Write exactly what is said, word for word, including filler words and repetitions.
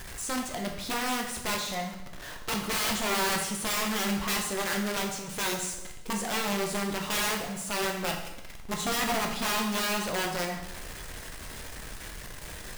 sent an appealing expression. With gradual eyes he saw her impassive and unrelenting face. His own resumed a hard and sullen look, which made him appear years older.